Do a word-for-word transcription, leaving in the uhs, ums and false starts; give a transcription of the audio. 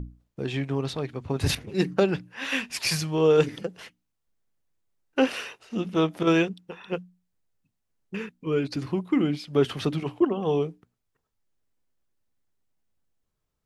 Bah, j'ai eu une relation avec ma prof d'espagnol. Excuse-moi, ça me fait un peu rire. Ouais, j'étais trop cool, ouais. Bah, je trouve ça toujours cool, hein, en vrai.